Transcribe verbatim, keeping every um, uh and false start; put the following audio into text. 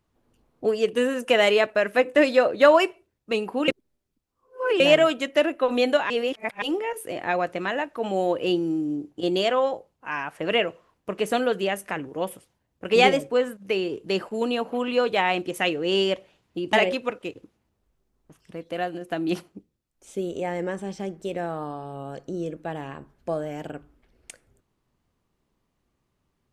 Uy, entonces quedaría perfecto. Yo, yo voy en julio, pero Dale. yo te recomiendo que vengas eh, a Guatemala como en enero a febrero, porque son los días calurosos. Porque ya Bien, después de, de junio, julio ya empieza a llover y para dale. aquí porque las carreteras no están bien. Sí, y además allá quiero ir para poder